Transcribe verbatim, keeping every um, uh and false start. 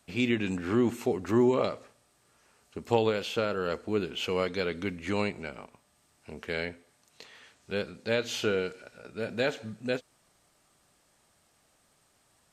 heated and drew for, drew up to pull that solder up with it, so I got a good joint now. Okay, that that's uh, that that's that's.